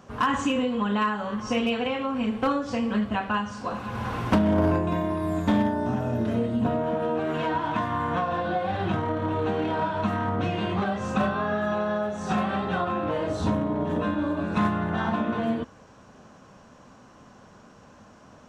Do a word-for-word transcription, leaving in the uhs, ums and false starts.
ha sido inmolado. Celebremos entonces nuestra Pascua.